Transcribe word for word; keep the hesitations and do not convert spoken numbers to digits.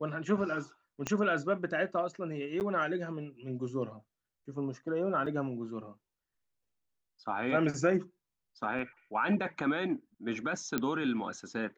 ونشوف الأز... ونشوف الاسباب بتاعتها اصلا هي ايه ونعالجها من من جذورها. شوف المشكله ايه ونعالجها من جذورها. صحيح. فاهم ازاي؟ صحيح. وعندك كمان مش بس دور المؤسسات،